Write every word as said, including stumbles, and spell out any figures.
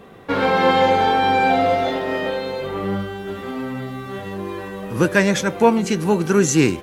Вы, конечно, помните двух друзей,